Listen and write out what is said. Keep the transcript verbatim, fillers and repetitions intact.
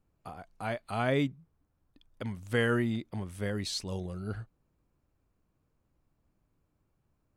I I I am very I'm a very slow learner.